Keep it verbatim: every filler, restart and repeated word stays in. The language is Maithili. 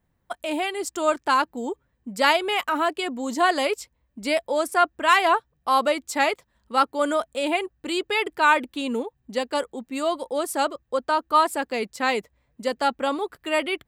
एहन स्टोर ताकू जाहिमे अहाँकेँ बूझल अछि जे ओसभ प्रायः अबैत छथि वा कोनो एहन प्री पेड कार्ड कीनू जकर उपयोग ओसभ ओतय कऽ सकैत छथि जतय प्रमुख क्रेडिट